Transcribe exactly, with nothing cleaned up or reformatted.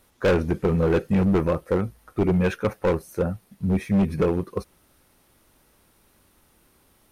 Każdy pełnoletni obywatel, który mieszka w Polsce, musi mieć dowód osobisty